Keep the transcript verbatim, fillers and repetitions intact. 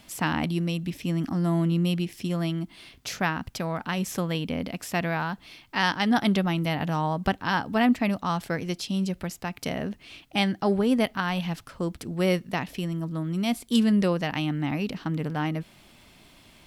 sad. You may be feeling alone. You may be feeling trapped or isolated, et cetera. Uh, I'm not undermining that at all. But uh, what I'm trying to offer is a change of perspective and a way that I have coped with that feeling of loneliness, even though that I am married, alhamdulillah, and